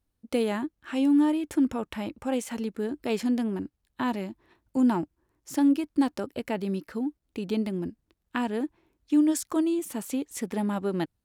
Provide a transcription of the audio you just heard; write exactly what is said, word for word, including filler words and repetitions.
आप्टेया हायुंआरि थुनफावथाय फरायसालिबो गायसनदोंमोन आरो उनाव संगीत नाटक एकादेमिखौ दैदेनदोंमोन आरो इउनेस्क'नि सासे सोद्रोमाबोमोन।